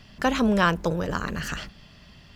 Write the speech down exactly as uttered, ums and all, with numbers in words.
ก็ทำงานตรงเวลานะคะ